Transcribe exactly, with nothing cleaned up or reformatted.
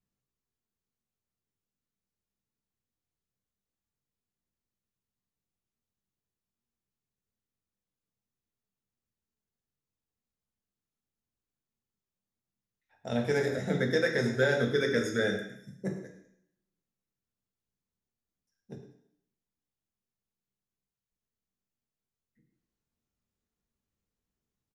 انا كده انا كده كسبان وكده كسبان.